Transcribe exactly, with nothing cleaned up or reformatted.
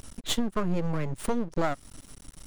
affection for him were in full blow.